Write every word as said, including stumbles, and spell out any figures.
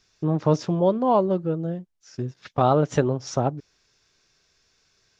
não fosse um monólogo, né? Você fala, você não sabe.